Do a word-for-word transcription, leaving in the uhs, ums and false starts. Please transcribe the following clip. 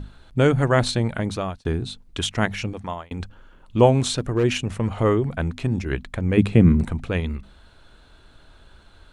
No harassing anxieties, distraction of mind, long separation from home and kindred can make him complain.